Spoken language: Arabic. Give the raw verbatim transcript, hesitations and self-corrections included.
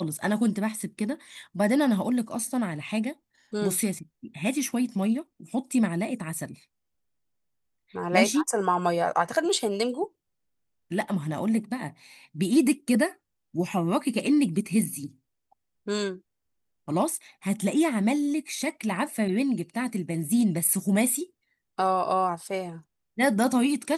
خالص، انا كنت بحسب كده. وبعدين انا هقول لك اصلا على حاجه. مم. بصي يا ستي، هاتي شويه ميه وحطي معلقه عسل. معلقه ماشي. عسل مع ميه اعتقد مش هندمجوا. لا، ما انا هقول لك بقى. بايدك كده، وحركي كانك بتهزي. امم. خلاص، هتلاقيه عمل لك شكل، عارفه الرنج بتاعت البنزين بس خماسي. اه اه عارفاها. ده ده طريقه